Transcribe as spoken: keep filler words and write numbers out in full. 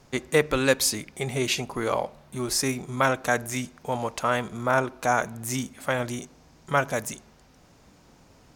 epilepsy in Haitian Creole. You will say Malkadi one more time. Malkadi. Finally, Malkadi.